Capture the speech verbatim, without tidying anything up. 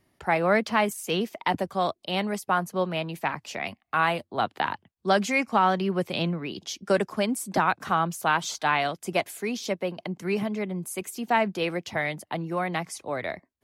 prioritize safe, ethical, and responsible manufacturing. I love that. Luxury quality within reach. Go to quince.com slash style to get free shipping and three sixty-five day returns on your next order.